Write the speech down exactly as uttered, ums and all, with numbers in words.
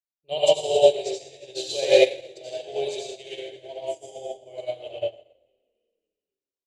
not just always in this way, that I always appear wonderful or